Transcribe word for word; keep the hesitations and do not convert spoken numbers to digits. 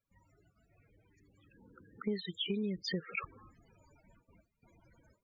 Изучение цифр.